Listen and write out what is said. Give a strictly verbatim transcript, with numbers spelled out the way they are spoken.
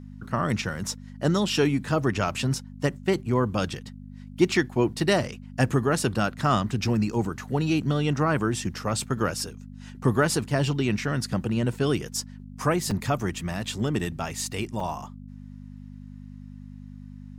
for car insurance, and they'll show you coverage options that fit your budget. Get your quote today at Progressive dot com to join the over twenty-eight million drivers who trust Progressive. Progressive Casualty Insurance Company and Affiliates. Price and coverage match limited by state law.